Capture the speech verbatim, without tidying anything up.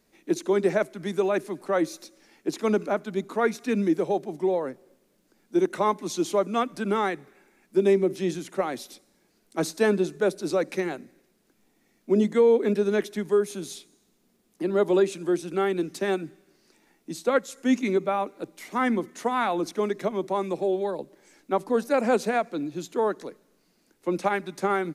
It's going to have to be the life of Christ. It's going to have to be Christ in me, the hope of glory, that accomplishes. So I've not denied the name of Jesus Christ. I stand as best as I can. When you go into the next two verses in Revelation, verses nine and ten, he starts speaking about a time of trial that's going to come upon the whole world. Now, of course, that has happened historically. From time to time,